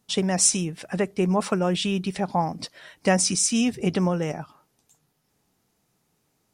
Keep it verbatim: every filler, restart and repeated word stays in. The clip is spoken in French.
et massive avec des morphologies différentes d'incisive et de molaire.